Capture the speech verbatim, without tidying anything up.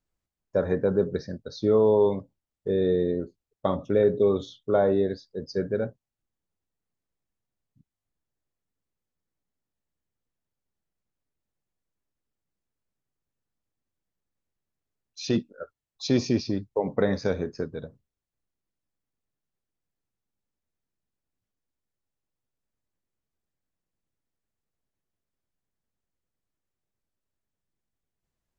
tarjetas de presentación, eh, panfletos, flyers, etcétera. Sí, claro. Sí, sí, sí, con prensas, etcétera.